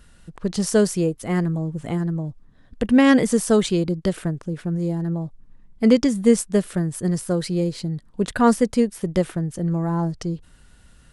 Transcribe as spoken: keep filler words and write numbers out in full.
which associates animal with animal, but man is associated differently from the animal, and it is this difference in association which constitutes the difference in morality.